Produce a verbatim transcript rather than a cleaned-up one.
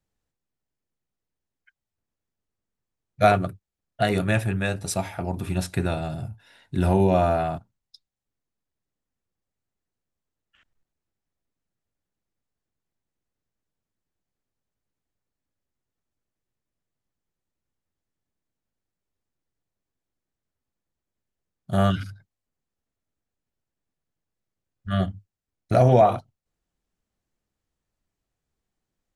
فاهمك. ايوه مية في المية انت صح، برضه في ناس كده اللي هو. اه. اه. لا هو